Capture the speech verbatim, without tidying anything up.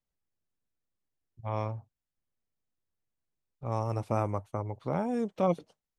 اه اه انا فاهمك فاهمك، يعني بتعرف.